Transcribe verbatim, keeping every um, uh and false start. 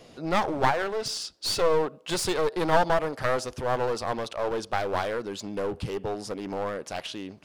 not wireless, so just so, in all modern cars, the throttle is almost always by wire. There's no cables anymore. It's actually